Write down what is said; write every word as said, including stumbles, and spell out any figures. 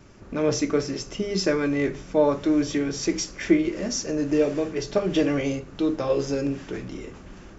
Number sequence is T seven eight four two zero six three S and the date of birth is twelve January two thousand twenty eight.